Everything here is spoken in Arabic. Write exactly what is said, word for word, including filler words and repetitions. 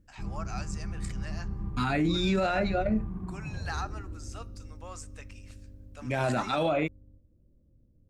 حوار عايز يعمل خناقه. ايوه ايوه ايوه. كل اللي عمله بالظبط انه بوظ التكييف. جدع هو ايه